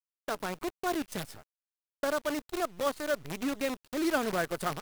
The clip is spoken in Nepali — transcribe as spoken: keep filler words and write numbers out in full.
तपाईको परीक्षा छ तर पनि किन बसेर भिडियो गेम खेलिरहनु भएको छ?